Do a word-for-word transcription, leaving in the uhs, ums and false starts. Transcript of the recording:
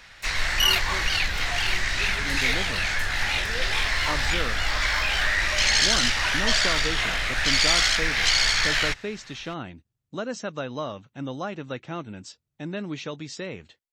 And deliverance. Observe. one. No salvation but from God's favor. Cause thy face to shine, let us have thy love and the light of thy countenance, and then we shall be saved.